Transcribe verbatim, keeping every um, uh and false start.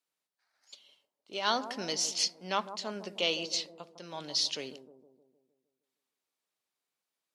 The alchemist knocked on the gate of the monastery.